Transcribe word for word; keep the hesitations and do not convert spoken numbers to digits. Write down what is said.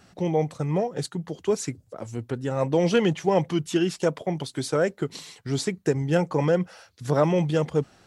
camp d'entraînement, est-ce que pour toi, c'est, je ne veux pas dire un danger, mais tu vois, un petit risque à prendre? Parce que c'est vrai que je sais que tu aimes bien quand même vraiment bien préparer